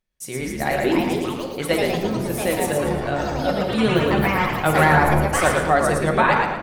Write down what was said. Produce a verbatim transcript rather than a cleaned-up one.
serious diabetes is that you lose a sense of, of, of feeling around certain parts of your body.